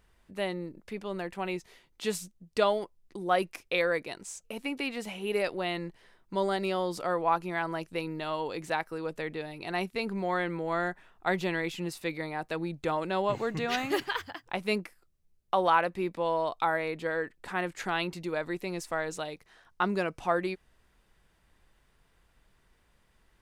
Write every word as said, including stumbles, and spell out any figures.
than people in their twenties just don't like arrogance. I think they just hate it when millennials are walking around like they know exactly what they're doing. And I think more and more our generation is figuring out that we don't know what we're doing. I think a lot of people our age are kind of trying to do everything as far as like, I'm going to party.